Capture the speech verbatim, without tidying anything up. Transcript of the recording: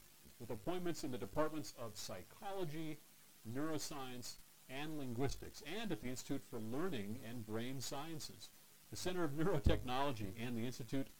with appointments in the departments of psychology, neuroscience, and linguistics, and at the Institute for Learning and Brain Sciences, the Center of Neurotechnology, and the Institute